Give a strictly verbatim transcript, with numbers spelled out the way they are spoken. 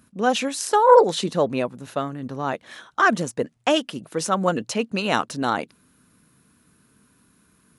Bless your soul, she told me over the phone in delight. I've just been aching for someone to take me out tonight.